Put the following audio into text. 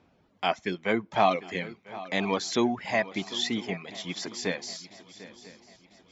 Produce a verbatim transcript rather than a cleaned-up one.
I feel very proud of him and was so happy to see him achieve success.